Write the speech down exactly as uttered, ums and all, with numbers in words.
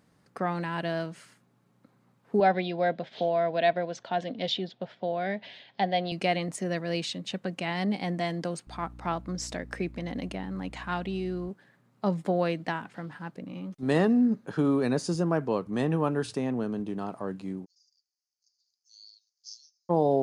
grown out of whoever you were before, whatever was causing issues before, and then you get into the relationship again, and then those po- problems start creeping in again. Like, how do you avoid that from happening? Men who, and this is in my book, men who understand women do not argue.